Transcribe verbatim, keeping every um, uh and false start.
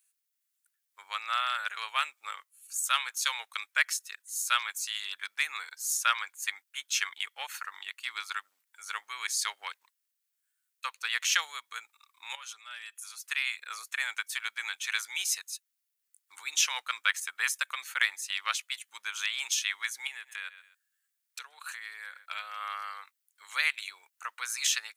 вона релевантна саме цьому контексті, саме цією людиною, саме цим пітчем і офером, який ви зробили сьогодні. Тобто, якщо ви б, може, навіть зустрі... зустрінете цю людину через місяць, в іншому контексті, десь на конференції, і ваш пітч буде вже інший, і ви зміните трохи е... value, proposition,